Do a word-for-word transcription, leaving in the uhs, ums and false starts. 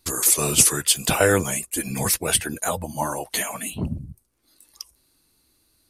River flows for its entire length in northwestern Albemarle County.